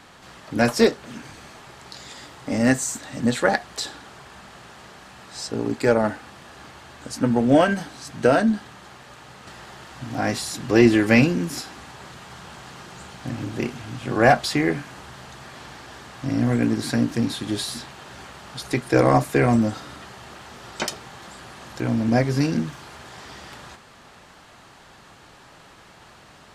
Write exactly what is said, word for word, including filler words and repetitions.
And that's it. And it's and it's wrapped. So we got our, that's number one, it's done. Nice blazer veins. And the wraps here. And we're going to do the same thing. So just stick that off there on the there on the magazine.